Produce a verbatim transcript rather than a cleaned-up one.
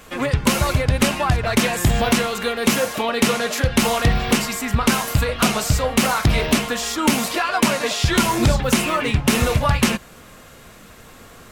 Whip, but I'll get it in white, I guess. My girl's gonna trip on it, gonna trip on it. When she sees my outfit, I'ma so rock it. The shoes, gotta wear the shoes. No, it's slutty in the white.